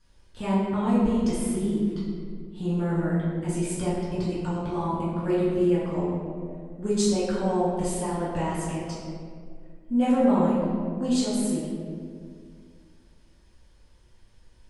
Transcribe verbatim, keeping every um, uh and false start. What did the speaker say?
"Can I be deceived?" he murmured as he stepped into the oblong and grated vehicle, which they call the salad basket. "Never mind, we shall see."